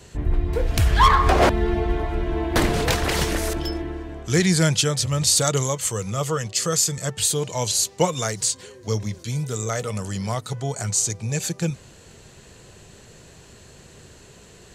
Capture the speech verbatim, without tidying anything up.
Ladies and gentlemen, saddle up for another interesting episode of Spotlights, where we beam the light on a remarkable and significant